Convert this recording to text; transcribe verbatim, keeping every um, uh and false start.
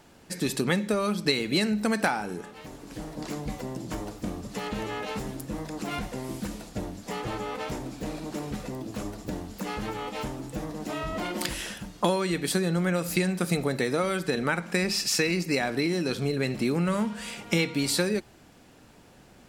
Tus instrumentos de viento metal. Hoy episodio número ciento cincuenta y dos del martes seis de abril del dos mil veintiuno, episodio